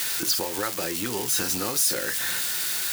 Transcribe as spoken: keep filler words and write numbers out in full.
While Rabbi Yule says, no, sir.